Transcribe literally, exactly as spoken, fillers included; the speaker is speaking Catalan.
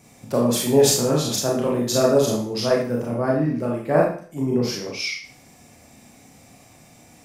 de les finestres estan realitzades amb mosaic de treball delicat i minuciós.